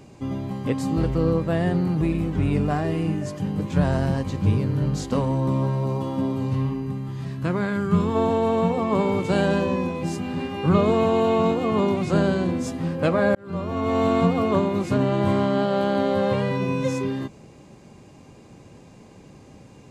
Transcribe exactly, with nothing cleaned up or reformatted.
It's little then we realized the tragedy in store. There were roses, roses, there were